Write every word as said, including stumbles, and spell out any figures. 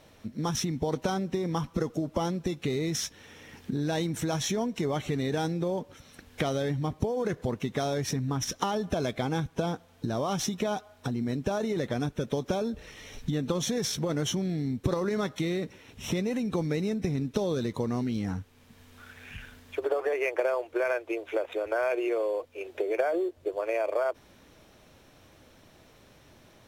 más importante, más preocupante, que es la inflación que va generando cada vez más pobres, porque cada vez es más alta la canasta, la básica, alimentaria y la canasta total, y entonces, bueno, es un problema que genera inconvenientes en toda la economía. Yo creo que hay que encarar un plan antiinflacionario integral de manera rápida.